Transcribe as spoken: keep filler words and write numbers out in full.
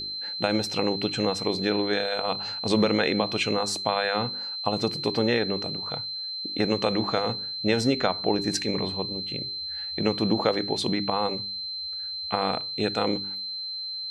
Dajme stranou to, čo nás rozdeľuje a, a zoberme iba to, čo nás spája, ale toto, toto nie je jednota ducha. Jednota ducha nevzniká politickým rozhodnutím. Jednotu ducha vypôsobí Pán. A je tam